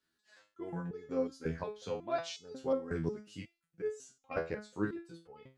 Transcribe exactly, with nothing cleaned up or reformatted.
go over and leave those. They help so much. That's why we're able to keep this podcast free at this point.